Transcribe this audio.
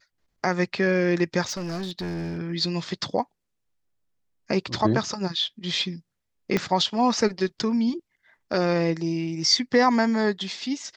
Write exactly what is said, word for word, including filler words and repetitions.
avec euh, les personnages de... Ils en ont fait trois, avec trois Ok. personnages du film. Et franchement, celle de Tommy, euh, elle est, elle est super, même euh, du fils.